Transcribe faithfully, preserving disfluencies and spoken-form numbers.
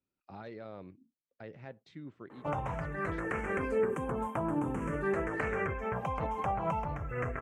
I um I had two for each answer.